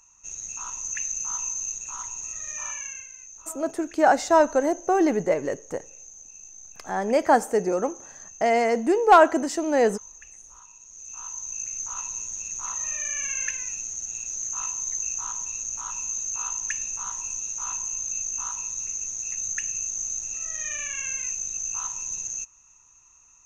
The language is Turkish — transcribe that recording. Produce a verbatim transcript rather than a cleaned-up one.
Aslında Türkiye aşağı yukarı hep böyle bir devletti. Yani ne kastediyorum? Ee, dün bir arkadaşımla yazdım.